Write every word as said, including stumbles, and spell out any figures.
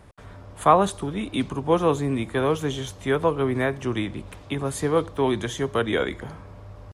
Fa l'estudi i proposa els indicadors de gestió del gabinet jurídic i la seva actualització periòdica.